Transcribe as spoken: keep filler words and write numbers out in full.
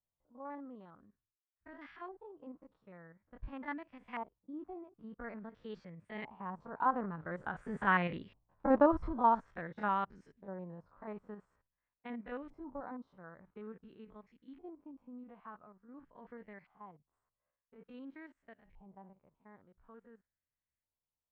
Lauren Leone. For the housing insecure, the pandemic has had even deeper implications than it has for other members of society. For those who lost their jobs during this crisis, and those who were unsure if they would be able to even continue to have a roof over their heads, the dangers that the pandemic inherently poses